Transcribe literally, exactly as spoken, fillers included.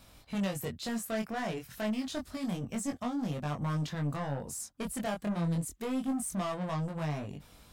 who knows that just like life, financial planning isn't only about long-term goals. It's about the moments big and small along the way.